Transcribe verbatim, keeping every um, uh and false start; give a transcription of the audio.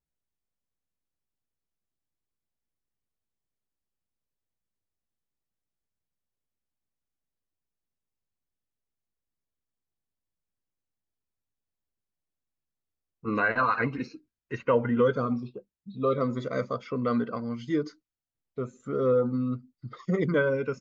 Naja, eigentlich, ich glaube, die Leute haben sich, die Leute haben sich einfach schon damit arrangiert, dass, ähm, in der, dass